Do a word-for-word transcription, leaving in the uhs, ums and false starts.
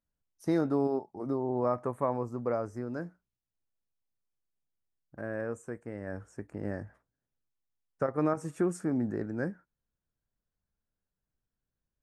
Sim, o do, o do ator famoso do Brasil, né? É, eu sei quem é, eu sei quem é. Só que eu não assisti os filmes dele, né?